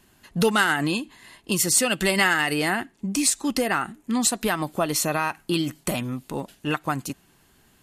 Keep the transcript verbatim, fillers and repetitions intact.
Domani, in sessione plenaria, discuterà, non sappiamo quale sarà il tempo, la quantità.